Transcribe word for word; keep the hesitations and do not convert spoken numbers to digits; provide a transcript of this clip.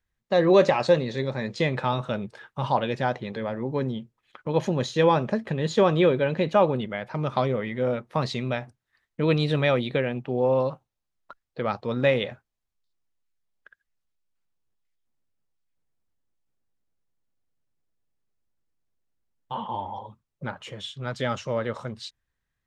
但如果假设你是一个很健康、很很好的一个家庭，对吧？如果你如果父母希望他可能希望你有一个人可以照顾你呗，他们好有一个放心呗。如果你一直没有一个人多，对吧？多累呀。哦，那确实，那这样说就很